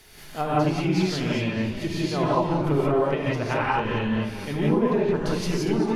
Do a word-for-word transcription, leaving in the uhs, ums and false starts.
uh, T V screen, just, you know, hoping for the right things to happen, and we would have participated.